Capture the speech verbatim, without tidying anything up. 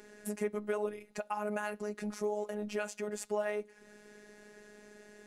The capability to automatically control and adjust your display